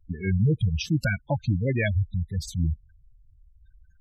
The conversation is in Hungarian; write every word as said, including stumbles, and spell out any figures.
motoros futár, aki vagy elhagytunk ezt,